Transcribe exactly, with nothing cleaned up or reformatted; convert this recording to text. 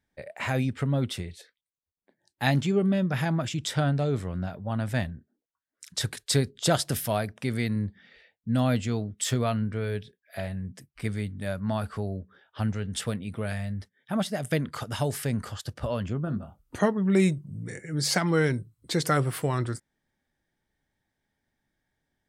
how you promoted. And do you remember how much you turned over on that one event to to justify giving Nigel two hundred and giving uh, Michael one hundred twenty grand? How much did that event, the whole thing, cost to put on? Do you remember? Probably it was somewhere just over four hundred.